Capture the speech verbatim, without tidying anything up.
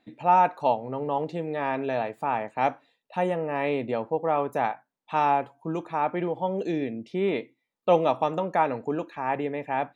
ผิดพลาดของน้องๆทีมงานหลายๆฝ่ายครับถ้ายังไงเดี๋ยวพวกเราจะพาคุณลูกค้าไปดูห้องอื่นที่ตรงกับความต้องการของคุณลูกค้าดีไหมครับ